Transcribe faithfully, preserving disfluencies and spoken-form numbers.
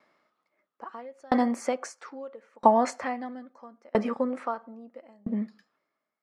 Bei all seinen sechs Tour de France-Teilnahmen konnte er die Rundfahrt nie beenden.